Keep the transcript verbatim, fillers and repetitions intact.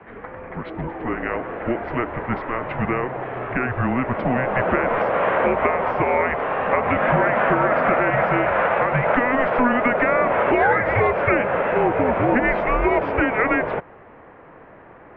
Bristol playing out what's left of this match without Gabriel Ibitoye in defence on that side, and the great for Esterhuizen, and he goes through the gap. Oh, he's lost it! He's lost it, and it's